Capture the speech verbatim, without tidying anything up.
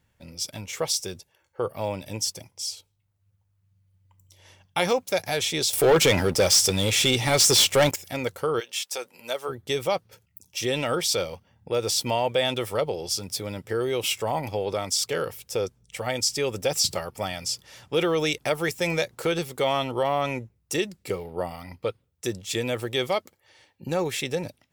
and trusted her own instincts. I hope that as she is forging her destiny, she has the strength and the courage to never give up. Jyn Erso led a small band of rebels into an Imperial stronghold on Scarif to try and steal the Death Star plans. Literally everything that could have gone wrong did go wrong, but did Jyn ever give up? No, she didn't.